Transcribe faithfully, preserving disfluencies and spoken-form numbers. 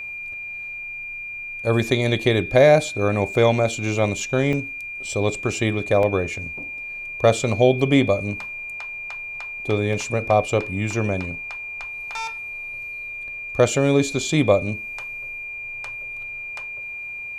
Everything indicated pass. There are no fail messages on the screen, so let's proceed with calibration. Press and hold the B button till the instrument pops up user menu. Press and release the C button